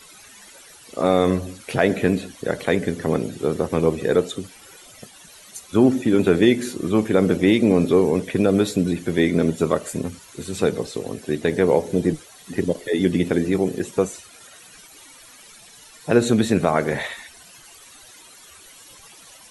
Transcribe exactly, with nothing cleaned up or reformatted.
Ähm, Kleinkind, ja, Kleinkind kann man, da sagt man, glaube ich, eher dazu. So viel unterwegs, so viel am Bewegen und so, und Kinder müssen sich bewegen, damit sie wachsen. Ne? Das ist einfach so. Und ich denke aber auch mit dem Thema K I und Digitalisierung ist das alles so ein bisschen vage.